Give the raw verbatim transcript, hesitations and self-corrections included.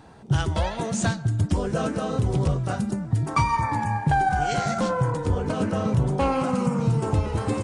àmọ́ sá olólọ́run ọba.